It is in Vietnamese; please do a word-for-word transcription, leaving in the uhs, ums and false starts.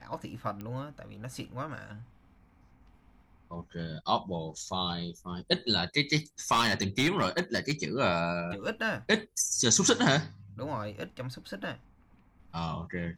đảo thị phần luôn á, tại vì nó xịn quá mà. Ok, Oppo file file ít là cái cái file là tìm kiếm rồi, ít là cái chữ uh, chữ ít á, ít xúc xích hả? Đúng rồi, ít trong xúc xích á. Ờ à, ok.